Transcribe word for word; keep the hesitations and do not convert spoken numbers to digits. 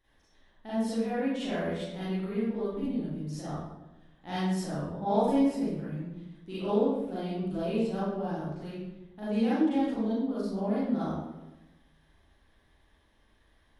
And Sir Harry cherished an agreeable opinion of himself, and so, all things favoring, the old flame blazed up wildly, and the young gentleman was more in love